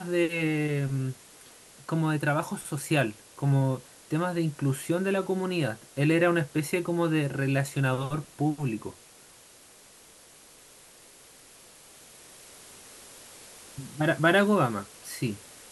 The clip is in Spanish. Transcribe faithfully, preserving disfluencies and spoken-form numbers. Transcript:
de mm, como de trabajo social, como temas de inclusión de la comunidad. Él era una especie como de relacionador público. Bara- Barack Obama, sí.